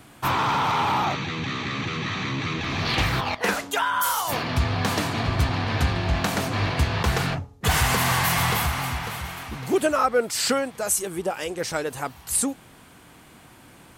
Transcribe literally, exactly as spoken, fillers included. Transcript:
Guten Abend, schön, dass ihr wieder eingeschaltet habt zu